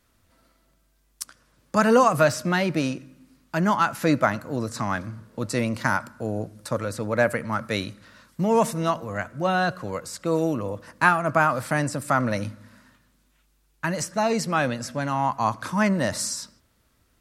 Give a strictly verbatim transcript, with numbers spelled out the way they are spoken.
But a lot of us maybe are not at food bank all the time, or doing C A P or toddlers or whatever it might be. More often than not, we're at work or at school or out and about with friends and family. And it's those moments when our, our kindness